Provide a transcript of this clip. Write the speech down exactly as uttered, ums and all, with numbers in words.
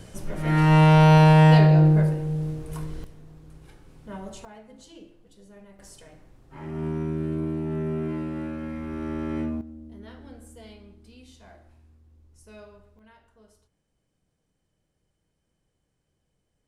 That's perfect. There we go, perfect. Now we'll try the G, which is our next string. And that one's saying D sharp. So we're not close to